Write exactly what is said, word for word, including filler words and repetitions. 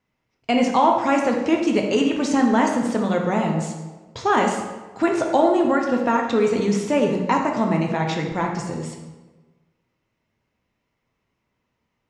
And it's all priced at fifty to eighty percent less than similar brands. Plus, Quince only works with factories that use safe and ethical manufacturing practices.